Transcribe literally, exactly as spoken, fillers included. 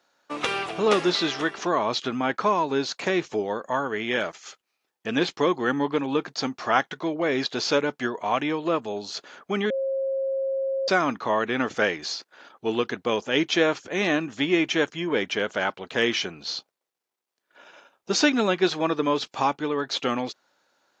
Hello, this is Rick Frost, and my call is K four R E F. In this program, we're going to look at some practical ways to set up your audio levels when your sound card interface. We'll look at both H F and V H F U H F applications. The SignaLink is one of the most popular external